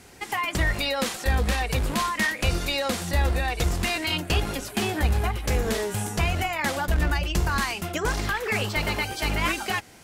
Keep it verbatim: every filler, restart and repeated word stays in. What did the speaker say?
Sanitizer feels so good. It's water, it feels so good. It's spinning, it is feeling fabulous. Hey there, welcome to Mighty Fine. You look hungry. Check, check, check, check it out. We've got